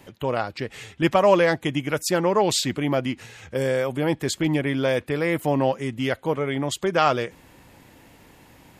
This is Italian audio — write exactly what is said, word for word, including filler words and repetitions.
torace. Le parole anche di Graziano Rossi prima di eh, ovviamente spegnere il telefono e di accorrere in ospedale.